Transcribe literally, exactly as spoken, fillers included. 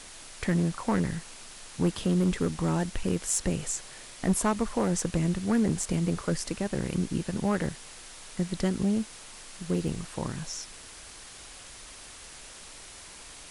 Turning a corner, we came into a broad paved space and saw before us a band of women standing close together in even order, evidently waiting for us.